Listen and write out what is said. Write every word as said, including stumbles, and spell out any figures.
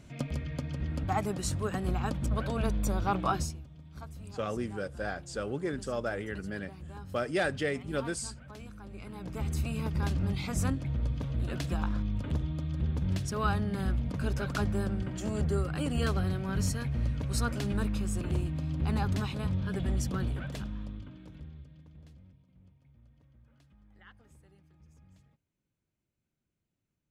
بعدها بأسبوع أنا لعبت بطولة غرب آسيا. So I'll leave you at that. So we'll get into all that here in a minute. But yeah, Jay, you know this. الطريقة اللي أنا بدعت فيها كانت من حزن الإبداع. سواء كرة القدم، جودو، أي رياضة أنا مارسها وصلت للمركز اللي أنا أطمح له، هذا بالنسبة لي إبداع.